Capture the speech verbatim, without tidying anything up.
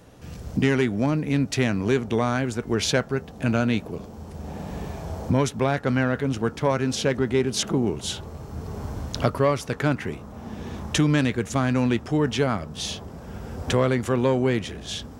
Nearly one in ten lived lives that were separate and unequal. Most black Americans were taught in segregated schools. Across the country, too many could find only poor jobs, toiling for low wages